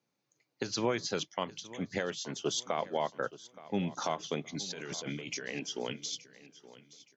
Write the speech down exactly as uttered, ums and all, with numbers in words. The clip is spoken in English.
His voice has prompted comparisons with Scott Walker, whom Coughlan considers a major influence.